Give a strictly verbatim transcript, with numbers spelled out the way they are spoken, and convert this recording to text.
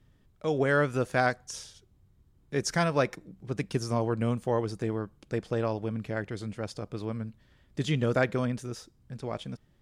aware of the fact. It's kind of like what the Kids in the Hall were known for was that they were they played all women characters and dressed up as women. Did you know that going into this into watching this?